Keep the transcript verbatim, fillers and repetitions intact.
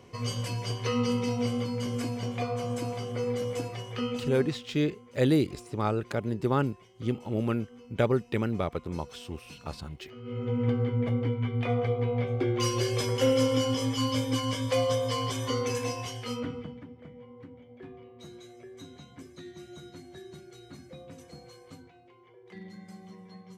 کھلٲڑِس چھِ ایلے استعمال کرنہٕ دِوان یِم عموٗمَن ڈبل ٹِمَن باپتھ مخصوٗص آسان چھِ۔